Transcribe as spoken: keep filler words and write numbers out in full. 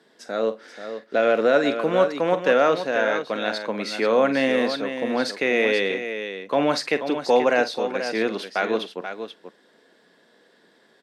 La verdad, ¿y cómo, cómo te va? O sea, con las comisiones, o cómo es que, cómo es que tú cobras o recibes los pagos por